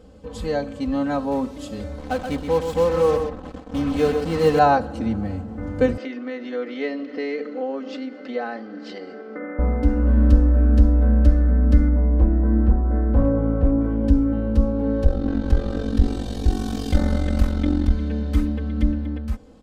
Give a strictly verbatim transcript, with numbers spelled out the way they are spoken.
C'è a chi non ha voce, a chi può solo inghiottire lacrime, perché il Medio Oriente oggi piange.